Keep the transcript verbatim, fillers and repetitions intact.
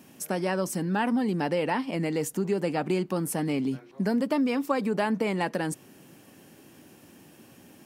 tallados en mármol y madera en el estudio de Gabriel Ponzanelli, donde también fue ayudante en la trans